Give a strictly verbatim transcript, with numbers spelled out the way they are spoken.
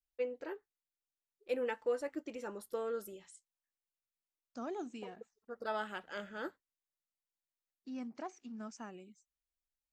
encuentra en una cosa que utilizamos todos los días. Todos los días. No trabajar, ajá. Y entras y no sales.